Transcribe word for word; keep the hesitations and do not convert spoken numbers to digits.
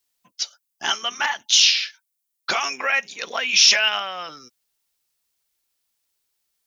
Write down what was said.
and the match. Congratulations!